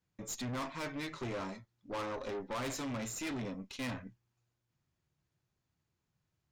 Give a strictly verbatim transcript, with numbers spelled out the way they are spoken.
Plants do not have nuclei, while a rhizomycelium can.